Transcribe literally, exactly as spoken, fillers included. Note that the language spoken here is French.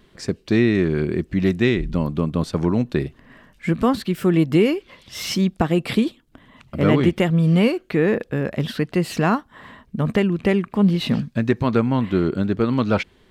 Accepter euh, et puis l'aider dans, dans, dans sa volonté. Je pense qu'il faut l'aider si, par écrit, ah ben elle a oui. déterminé qu'elle euh, souhaitait cela dans telle ou telle condition. Indépendamment de, indépendamment de l'âge.